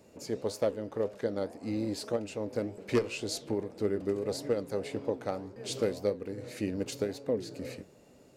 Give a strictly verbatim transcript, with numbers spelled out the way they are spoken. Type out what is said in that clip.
Postawią kropkę nad i i skończą ten pierwszy spór, który był, rozpętał się po Cannes, czy to jest dobry film, czy to jest polski film.